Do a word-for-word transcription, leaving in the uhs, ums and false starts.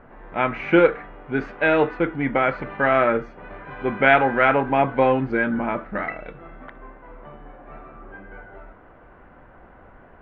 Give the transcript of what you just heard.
I'm shook. This L took me by surprise. The battle rattled my bones and my pride.